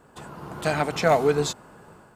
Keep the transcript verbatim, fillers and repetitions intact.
to have a chat with us.